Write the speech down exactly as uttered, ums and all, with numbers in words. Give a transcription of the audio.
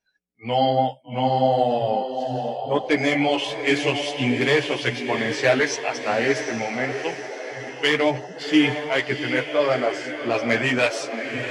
no, no, no tenemos esos ingresos exponenciales hasta este momento, pero sí hay que tener todas las, las medidas